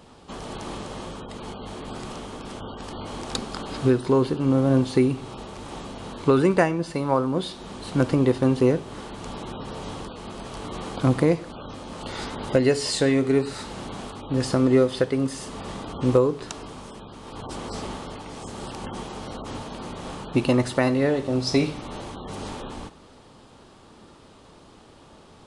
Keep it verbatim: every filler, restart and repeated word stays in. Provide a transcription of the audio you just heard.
We'll close it and see. Closing time is same almost, it's nothing difference here. Okay, I'll just show you grip, the summary of settings in both. We can expand here, you can see